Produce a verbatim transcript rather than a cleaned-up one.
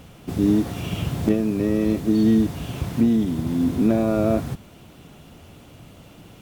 hi ene hi bi na